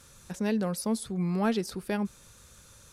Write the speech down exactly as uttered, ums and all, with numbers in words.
Personnel dans le sens où moi j'ai souffert